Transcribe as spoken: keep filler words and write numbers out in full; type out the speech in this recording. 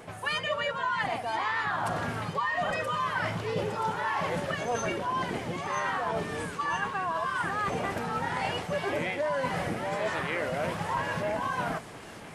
When do we want it? Now. What do we want? Equal rights. When do we want it? Now. What do we want? Equal rights. He isn't here, right?